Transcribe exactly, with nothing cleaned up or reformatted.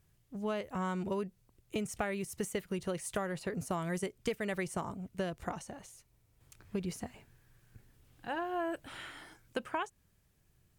what um, what would inspire you specifically to like start a certain song, or is it different every song, the process, would you say? Uh, the process